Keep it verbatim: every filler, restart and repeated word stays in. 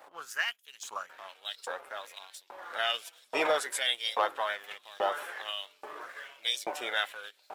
What was that finish like? Oh, electric. That was awesome. That was the most exciting game I've probably ever been a part of. Um, amazing team effort.